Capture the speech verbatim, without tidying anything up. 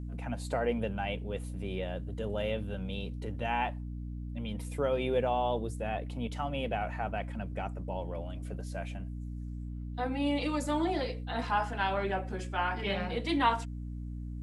kind of starting the night with the uh, the delay of the meet, did that, I mean, throw you at all? Was that, can you tell me about how that kind of got the ball rolling for the session? I mean, it was only like a half an hour we got pushed back, yeah. and it did not